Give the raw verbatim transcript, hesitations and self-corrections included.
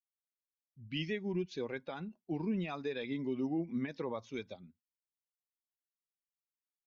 Bidegurutze horretan Urruña aldera egingo dugu metro batzuetan.